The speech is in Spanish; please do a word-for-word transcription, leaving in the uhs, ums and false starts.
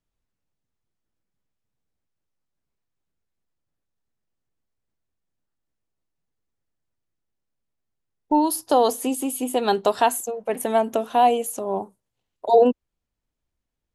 Justo, sí, sí, sí, se me antoja súper, se me antoja eso. O un,